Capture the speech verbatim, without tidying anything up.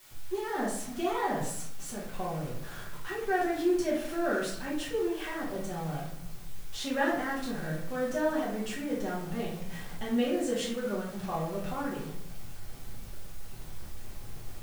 Yes, yes, said Polly. I'd rather you did first. I truly had, Adela. She ran after her, for Adela had retreated down the bank and made as if she were going to follow the party.